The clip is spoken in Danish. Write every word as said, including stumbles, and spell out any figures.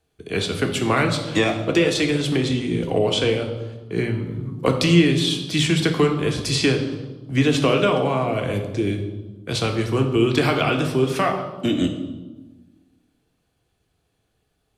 altså femogtyve miles, ja. Og det er sikkerhedsmæssige årsager. Øhm, og de, de synes der kun, altså de siger, vi er da stolte over, at øh, altså, vi har fået en bøde. Det har vi aldrig fået før. Mm-hmm.